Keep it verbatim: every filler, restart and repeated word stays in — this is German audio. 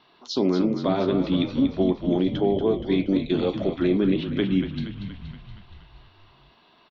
Besatzungen waren die U-Boot-Monitore wegen ihrer Probleme nicht beliebt.